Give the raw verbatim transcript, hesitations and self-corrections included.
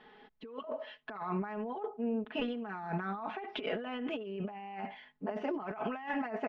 Trước, còn mai mốt, ừm, khi mà nó phát triển lên thì bà bà sẽ mở rộng lên, bà sẽ